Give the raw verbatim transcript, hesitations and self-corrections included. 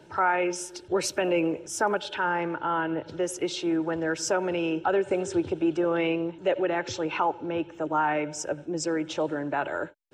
Surprised we're spending so much time on this issue when there are so many other things we could be doing that would actually help make the lives of Missouri children better.